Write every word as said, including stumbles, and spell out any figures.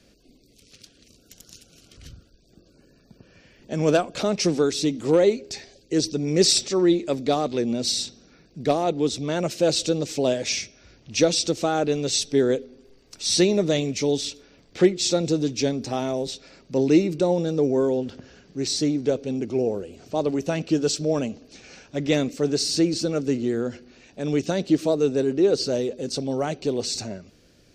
And without controversy, great is the mystery of godliness. God was manifest in the flesh, justified in the Spirit, seen of angels, preached unto the Gentiles, believed on in the world, received up into glory. Father, we thank you this morning again for this season of the year. And we thank you, Father, that it is a, it's a miraculous time.